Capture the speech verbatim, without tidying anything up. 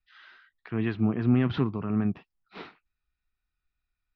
Creo yo, es muy, es muy absurdo realmente.